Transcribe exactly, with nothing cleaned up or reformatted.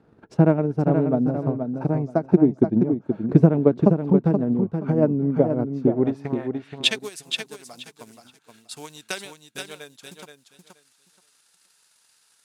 사랑하는 사람을 만나서 사랑이 싹 트고 있거든요. 그 사람과 첫 통탄 연유 하얀 눈과 같이 우리 생애 최고의 최고를 만들 겁니다. 소원이 있다면 내년엔